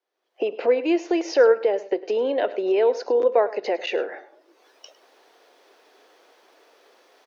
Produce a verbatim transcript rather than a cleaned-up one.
He previously served as the Dean of the Yale School of Architecture.